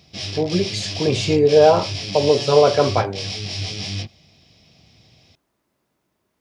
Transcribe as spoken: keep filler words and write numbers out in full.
públics coincidirà amb els de la campanya.